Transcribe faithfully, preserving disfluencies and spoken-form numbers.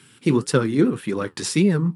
He will tell you if you like to see him.